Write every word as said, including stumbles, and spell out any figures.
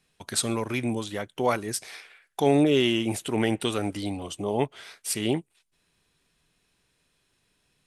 lo que son los ritmos ya actuales con eh, instrumentos andinos, ¿no? Sí.